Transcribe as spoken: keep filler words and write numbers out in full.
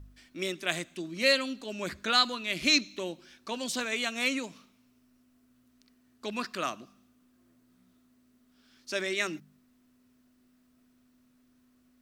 mientras estuvieron como esclavos en Egipto, ¿cómo se veían ellos? Como esclavos. Se veían